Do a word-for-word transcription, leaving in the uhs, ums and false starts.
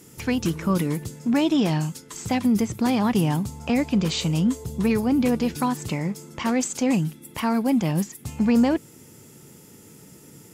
three decoder, radio, seven display audio, air conditioning, rear window defroster, power steering, power windows, remote